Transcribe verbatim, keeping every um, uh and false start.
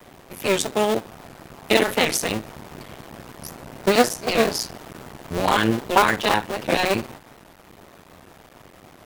fusible interfacing. This is one large applique